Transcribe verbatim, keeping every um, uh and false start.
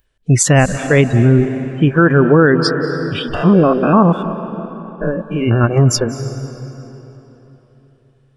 He sat, afraid to move. He heard her words. "If you tell me I'll get off." Uh, he did not answer.